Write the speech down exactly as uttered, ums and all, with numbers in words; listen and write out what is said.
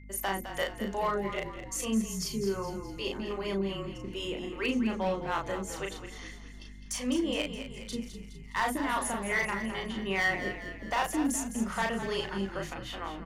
is that the, the board seems to be unwilling to be unreasonable about this, which to me, it, just, as an outsider, not an engineer, it, that seems incredibly unprofessional.